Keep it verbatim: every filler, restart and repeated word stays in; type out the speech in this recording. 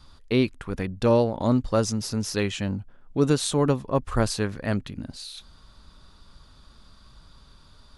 ached with a dull, unpleasant sensation, with a sort of oppressive emptiness.